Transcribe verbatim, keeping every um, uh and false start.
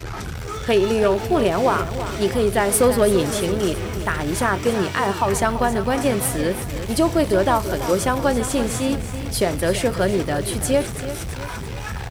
可以利用互联网，你可以在搜索引擎里打一下跟你爱好相关的关键词，你就会得到很多相关的信息，选择适合你的去接触。